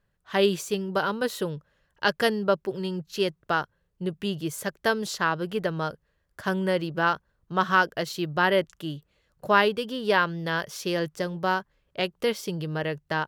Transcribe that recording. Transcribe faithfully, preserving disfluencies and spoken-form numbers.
ꯍꯩꯁꯤꯡꯕ ꯑꯃꯁꯨꯡ ꯑꯀꯟꯕ ꯄꯨꯛꯅꯤꯡ ꯆꯦꯠꯄ ꯅꯨꯄꯤꯒꯤ ꯁꯛꯇꯝ ꯁꯥꯕꯒꯤꯗꯃꯛ ꯈꯪꯅꯔꯤꯕ ꯃꯍꯥꯛ ꯑꯁꯤ ꯚꯥꯔꯠꯀꯤ ꯈ꯭ꯋꯥꯏꯗꯒꯤ ꯌꯥꯝꯅ ꯁꯦꯜ ꯆꯪꯕ ꯑꯦꯛꯇꯔꯁꯤꯡꯒꯤ ꯃꯔꯛꯇ